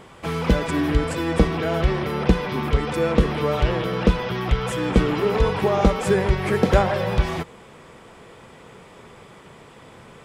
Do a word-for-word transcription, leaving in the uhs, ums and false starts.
แต่จะอยู่ที่ตรงไหนคงไม่เจอใครที่จะรู้ความจริงข้างใน